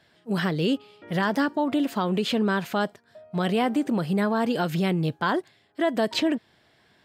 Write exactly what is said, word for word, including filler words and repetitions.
उहाँले राधा पौडेल फाउन्डेसन मार्फत मर्यादित महिनावारी अभियान नेपाल र दक्षिण